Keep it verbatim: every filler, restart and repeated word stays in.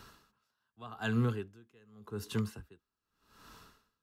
Voir Almur et deux canons costumes, ça fait